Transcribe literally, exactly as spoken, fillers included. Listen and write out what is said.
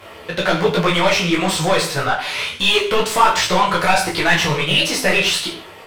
Это как будто бы не очень ему свойственно. И тот факт, что он как раз-таки начал менять исторический